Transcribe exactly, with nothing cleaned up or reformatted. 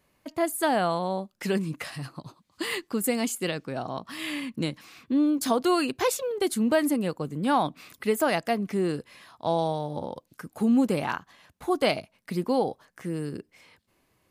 탔어요. 그러니까요. 고생하시더라고요. 네. 음, 저도 팔십 년대 중반생이었거든요. 그래서 약간 그, 어, 그 고무대야, 포대, 그리고 그,